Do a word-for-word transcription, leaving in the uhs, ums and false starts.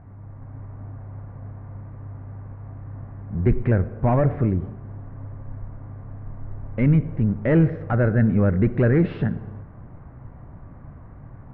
Declare powerfully. Anything else other than your declaration